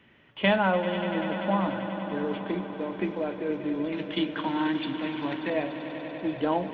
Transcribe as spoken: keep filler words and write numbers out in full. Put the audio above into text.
Can I lean in the climb? There are people, there are people out there that do lean peak climbs and things like that. We don't